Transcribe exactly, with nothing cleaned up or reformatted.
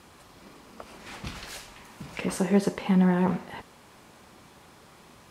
Okay, so here's a panorama